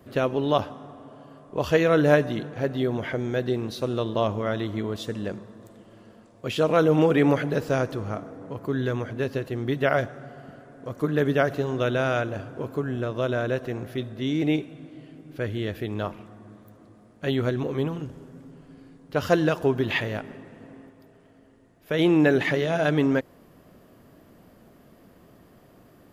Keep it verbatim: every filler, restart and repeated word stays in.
كتاب الله، وخير الهدي هدي محمد صلى الله عليه وسلم، وشر الأمور محدثاتها، وكل محدثة بدعة، وكل بدعة ضلالة، وكل ضلالة في الدين فهي في النار. أيها المؤمنون، تخلقوا بالحياء، فإن الحياء من